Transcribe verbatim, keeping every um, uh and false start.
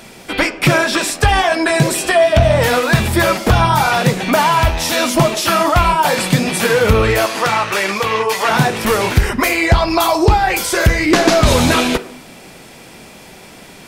Because you're standing still. If your body matches what your eyes can do, you'll probably move right through me on my way to you. Not